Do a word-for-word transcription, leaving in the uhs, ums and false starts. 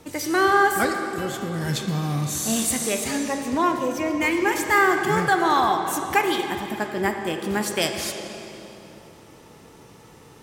いたします。はい、よろしくお願いします。えー、さてさんがつも下旬になりました。京都もすっかり暖かくなってきまして、